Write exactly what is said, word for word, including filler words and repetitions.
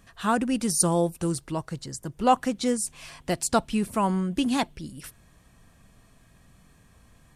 How do we dissolve those blockages, the blockages that stop you from being happy?